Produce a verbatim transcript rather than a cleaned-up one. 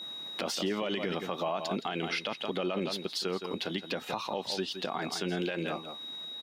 Das jeweilige Referat in einem Stadt- oder Landesbezirk unterliegt der Fachaufsicht der einzelnen Länder.